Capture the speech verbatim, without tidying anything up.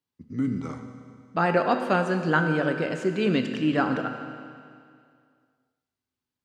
Münder. Beide Opfer sind langjährige S E D-Mitglieder und